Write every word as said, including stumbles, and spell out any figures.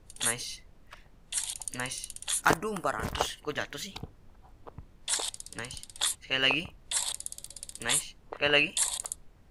Nice. Nice. Aduh, empat ratus. Kok jatuh sih? Nice. Sekali lagi. Nice. Sekali lagi.